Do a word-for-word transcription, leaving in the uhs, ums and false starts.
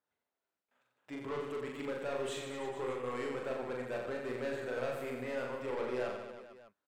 Την πρώτη τοπική μετάδοση νέου κορονοϊού μετά από πενήντα πέντε ημέρες καταγράφει η Νέα Νότια Ουαλία.